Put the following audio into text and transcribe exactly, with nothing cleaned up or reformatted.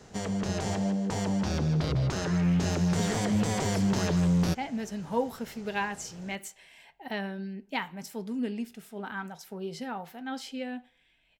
He, met een hoge vibratie, met, um, ja, met voldoende liefdevolle aandacht voor jezelf. En als je